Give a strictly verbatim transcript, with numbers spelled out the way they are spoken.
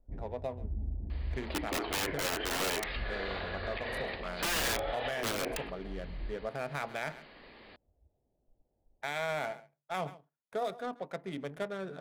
เขาก็ต้องคือสามารถเออแล้วก็ต้องส่งมาพ่อแม่ต้องส่งมาเรียนเรียนวัฒนธรรมนะอ่าอ้าวก็ก็ปกติมันก็น่า